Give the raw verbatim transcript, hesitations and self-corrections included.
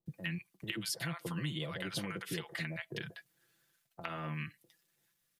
And it was kind of for me, like I just wanted to feel connected. Um,